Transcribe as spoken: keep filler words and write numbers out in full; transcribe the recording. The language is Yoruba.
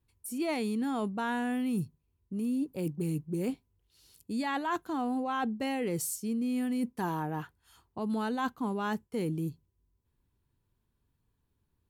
tí ẹ̀yin náà bá ń rìn ní ẹ̀gbẹ̀ẹ̀gbẹ́. Ìyá alákàn wá bẹ̀rẹ̀ sí ní rìn tààrà, ọmọ alákàn wá tẹ̀lé.